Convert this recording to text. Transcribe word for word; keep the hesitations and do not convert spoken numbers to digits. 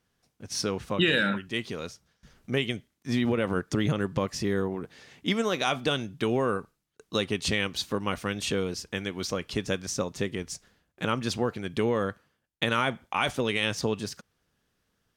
It's so fucking yeah. ridiculous. Making whatever three hundred bucks here. Even like I've done door like at Champs for my friends' shows, and it was like kids had to sell tickets, and I'm just working the door, and I I feel like an asshole just